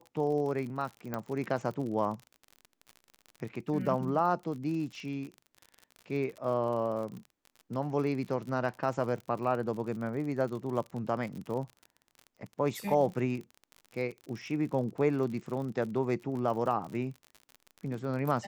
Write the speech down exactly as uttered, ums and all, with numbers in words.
otto ore in macchina fuori casa tua, perché tu mm. da un lato dici che uh, non volevi tornare a casa per parlare dopo che mi avevi dato tu l'appuntamento, e poi sì. scopri che uscivi con quello di fronte a dove tu lavoravi, quindi sono rimasto